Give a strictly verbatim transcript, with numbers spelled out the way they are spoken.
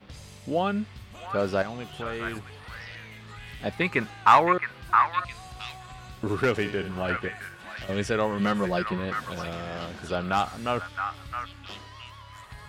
one, because I only played, I think, an hour. Really didn't like it. At least I don't remember liking it, because uh, I'm not, I'm not.